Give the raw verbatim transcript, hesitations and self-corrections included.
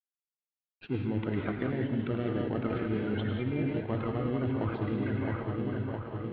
Sus motorizaciones son todas de cuatro cilindros en línea y cuatro válvulas por cilindro.